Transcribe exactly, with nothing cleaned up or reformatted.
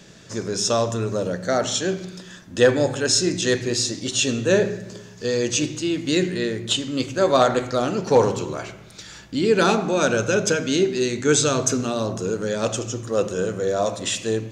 ve saldırılara karşı demokrasi cephesi içinde e, ciddi bir e, kimlikle varlıklarını korudular. İran bu arada tabii e, gözaltına aldığı veya tutukladığı veya işte